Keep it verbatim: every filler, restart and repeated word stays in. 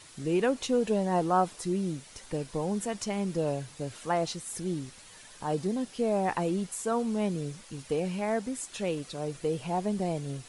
Little children I love to eat, their bones are tender, their flesh is sweet. I do not care I eat so many, if their hair be straight or if they haven't any.